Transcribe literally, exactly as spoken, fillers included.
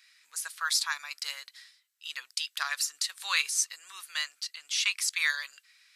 was the first time I did, you know, deep dives into voice and movement and Shakespeare and